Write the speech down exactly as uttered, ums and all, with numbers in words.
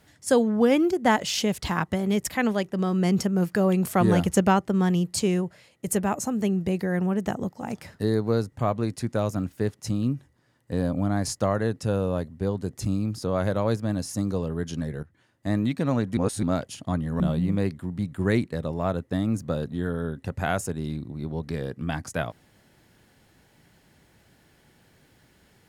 So when did that shift happen? It's kind of like the momentum of going from yeah. like it's about the money to it's about something bigger. And what did that look like? It was probably two thousand fifteen uh, when I started to like build a team. So I had always been a single originator. And you can only do so much on your own. You know, you may be great at a lot of things, but your capacity will get maxed out.